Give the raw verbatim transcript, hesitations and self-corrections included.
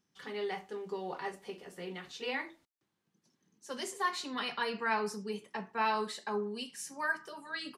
kind of let them go as thick as they naturally are. So this is actually my eyebrows with about a week's worth of re